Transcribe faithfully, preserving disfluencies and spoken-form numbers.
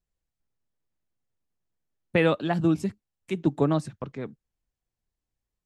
Pero las dulces que tú conoces, porque